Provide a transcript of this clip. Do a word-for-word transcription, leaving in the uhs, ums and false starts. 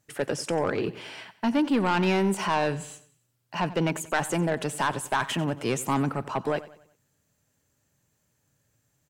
for the story. I think Iranians have have been expressing their dissatisfaction with the Islamic Republic